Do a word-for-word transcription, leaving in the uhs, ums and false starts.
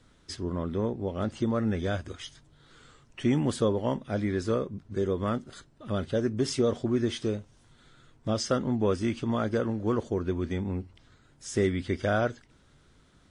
رونالدو واقعا تیم ما رو نگه داشت. تو این مسابقه هم علیرضا بیرانوند عملکرد بسیار خوبی داشته. مثلا اون بازی که ما اگر اون گل خورده بودیم، اون سیوی که کرد،